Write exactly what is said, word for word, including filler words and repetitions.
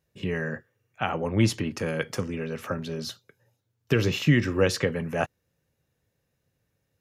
here uh, when we speak to, to leaders at firms is there's a huge risk of investment